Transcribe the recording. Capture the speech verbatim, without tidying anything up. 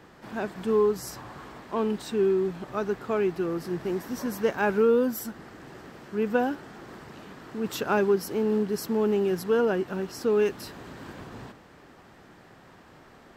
have doors onto other corridors and things. This is the Arouz River, which I was in this morning as well. I, I saw it.